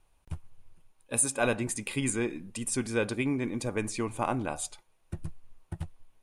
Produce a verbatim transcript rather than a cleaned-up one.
Es ist allerdings die Krise, die zu dieser dringenden Intervention veranlasst.